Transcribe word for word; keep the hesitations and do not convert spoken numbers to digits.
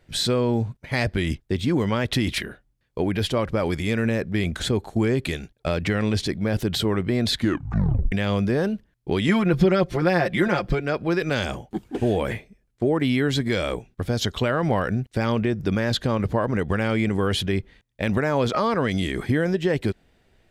so happy that you were my teacher. What we just talked about with the internet being so quick and uh, journalistic methods sort of being skipped now and then. Well, you wouldn't have put up for that. You're not putting up with it now. Boy, forty years ago, Professor Clara Martin founded the Mass Comm department at Brenau University, and Brenau is honoring you here in the Jacobs.